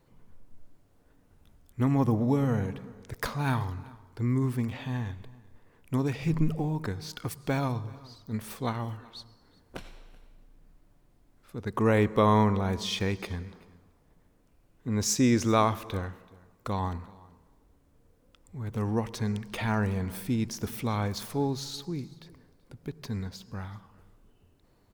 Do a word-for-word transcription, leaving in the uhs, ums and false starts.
No more the word, the clown, the moving hand, nor the hidden August of bells and flowers. For the grey bone lies shaken, and the sea's laughter gone, where the rotten carrion feeds the flies full sweet the bitterness brow.